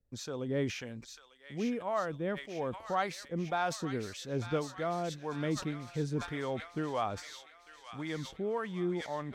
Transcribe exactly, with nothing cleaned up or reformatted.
reconciliation. We are, therefore, Christ's ambassadors, as though God were making his appeal through us. We implore you on